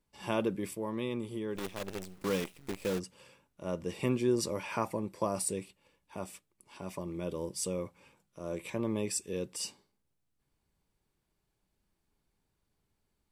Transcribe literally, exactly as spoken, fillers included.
had it before me, and he already had his break because uh, the hinges are half on plastic, half half on metal. So uh, it kind of makes it